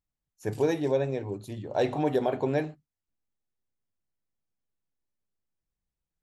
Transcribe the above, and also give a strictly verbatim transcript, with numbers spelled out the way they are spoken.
Se puede llevar en el bolsillo. ¿Hay cómo llamar con él?